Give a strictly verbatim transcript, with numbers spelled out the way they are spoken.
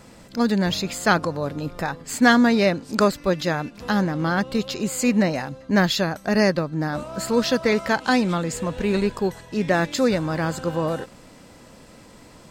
od naših sagovornika. S nama je gospođa Ana Matić iz Sidneja, naša redovna slušateljka, a imali smo priliku i da čujemo razgovor